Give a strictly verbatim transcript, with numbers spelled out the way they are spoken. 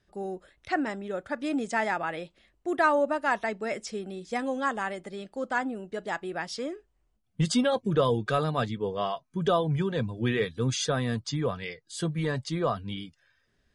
ကိုထပ်မံပြီးထွက်ပြေးနေကြရပါတယ်။ပူတာအိုဘက်ကတိုက်ပွဲအခြေအနေရန်ကုန်ကလာတဲ့သတင်းကိုသားညွန့်ပြောပြပေးပါရှင်။မြစ်ကြီးနားပူတာအိုကားလမ်းမကြီးပေါ်ကပူတာအိုမြို့နဲ့မဝေးတဲ့လုံရှာယန်ကျေးရွာနဲ့စွန်ပီယန်ကျေးရွာနီး